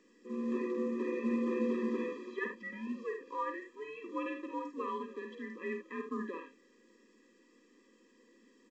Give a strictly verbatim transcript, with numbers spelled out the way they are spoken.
Yesterday was honestly one of the most wild adventures I have ever done.